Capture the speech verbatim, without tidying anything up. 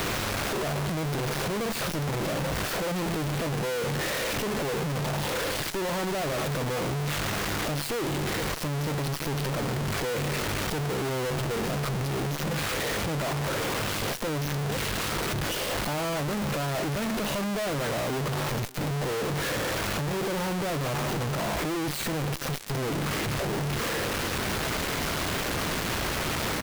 いや、もっと友達家族みたいなそこら辺と行ったので、結構なんか普通のハンバーガーとかもあし、そのセットステーキとかもあって結構いろいろ食べた感じですね。なんかそうですね、あーなんか意外とハンバーガーが良かったですね。こうアメリカのハンバーガーってなんか美味しくなくてすごいこう